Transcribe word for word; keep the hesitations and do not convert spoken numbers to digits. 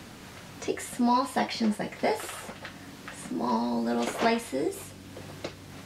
Take small sections like this, small little slices,